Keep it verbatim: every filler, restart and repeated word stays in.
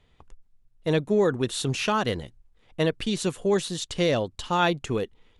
and a gourd with some shot in it, and a piece of horse's tail tied to it